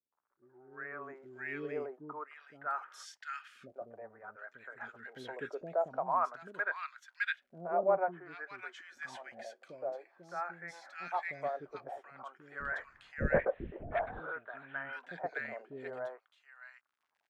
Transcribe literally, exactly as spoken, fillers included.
Really, really, really good, good stuff. stuff. Not that every other episode has been full of good stuff. Come on, let's admit it. Let's admit it. Uh, why don't I choose this, uh, choose this week's content? So, starting up front with Hecatron Kyrae. Heard that name, Hecatron Kyrae.